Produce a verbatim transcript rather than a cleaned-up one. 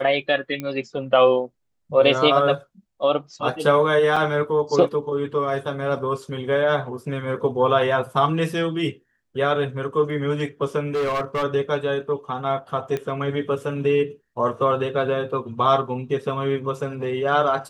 पढ़ाई करते म्यूजिक सुनता हूँ। और ऐसे ही यार मतलब, और अच्छा मतलब होगा यार, मेरे को कोई सो, तो कोई तो ऐसा मेरा दोस्त मिल गया, उसने मेरे को बोला यार सामने से वो भी। यार मेरे को भी म्यूजिक पसंद है, और तो और देखा जाए तो खाना खाते समय भी पसंद है, और तो और देखा जाए तो बाहर घूमते समय भी पसंद है यार।